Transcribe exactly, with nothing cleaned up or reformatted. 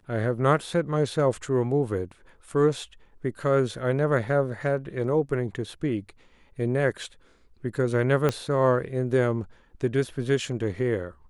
I have not set myself to remove it, first, because I never have had an opening to speak, and next, because I never saw in them the disposition to hear.